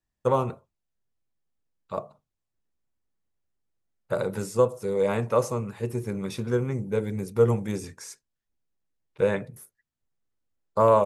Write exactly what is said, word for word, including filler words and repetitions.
طبعا. آه، آه، بالظبط، يعني انت اصلا حته الماشين ليرنينج ده بالنسبه لهم بيزكس. فاهم. اه